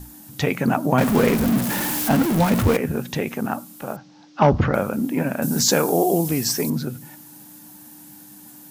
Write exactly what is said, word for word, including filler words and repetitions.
taken up White Wave, and, and White Wave have taken up uh, Alpro, and you know, and so all, all these things have